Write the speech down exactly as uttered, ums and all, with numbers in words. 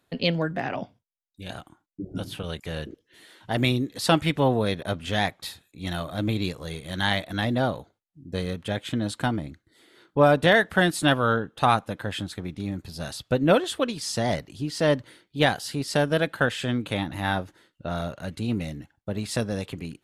an inward battle. Yeah, that's really good. I mean, some people would object, you know, immediately, and I and I know the objection is coming. Well, Derek Prince never taught that Christians could be demon-possessed. But notice what he said. He said, yes, he said that a Christian can't have uh, a demon, but he said that they can be